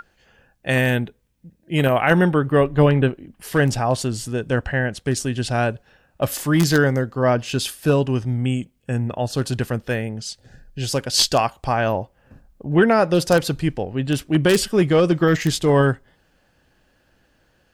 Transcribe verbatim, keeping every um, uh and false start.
And, you know, I remember gro- going to friends' houses that their parents basically just had a freezer in their garage just filled with meat and all sorts of different things. Just like a stockpile. We're not those types of people. We just, we basically go to the grocery store,